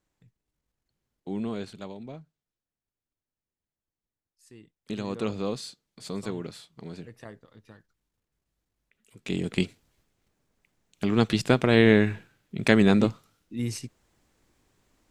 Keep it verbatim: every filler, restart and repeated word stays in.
Uno es la bomba Sí, y los y otros los dos son son... seguros, vamos a decir. Exacto, exacto. Ok, ok. ¿Alguna pista para ir Y, encaminando? y si